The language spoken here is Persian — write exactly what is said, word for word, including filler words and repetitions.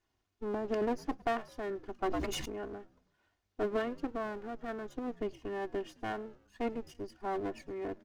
مجالس بحث و انتقاد پیش می‌آمد و با اینکه با آنها تناسب فکری نداشتم خیلی چیزها ازشون یاد